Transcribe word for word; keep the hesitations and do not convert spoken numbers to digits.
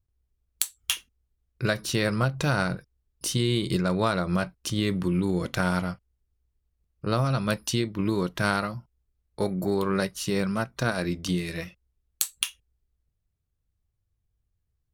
Lacet matar tye i lawala ma tye bulu otara. Lawala ma tye bulu otara oguro lacet matar i dyere.